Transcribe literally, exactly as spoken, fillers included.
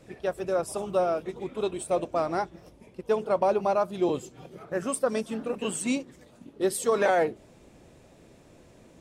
que é a Federação da Agricultura do Estado do Paraná, que tem um trabalho maravilhoso. É justamente introduzir esse olhar